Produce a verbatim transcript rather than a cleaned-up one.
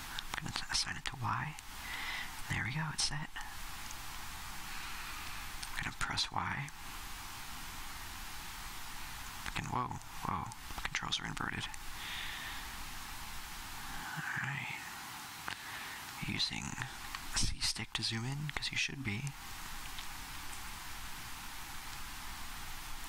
I'm going to assign it to Y. There we go, it's set. I'm going to press Y. Fucking whoa, whoa, controls are inverted. Alright. Using a C stick to zoom in, because you should be.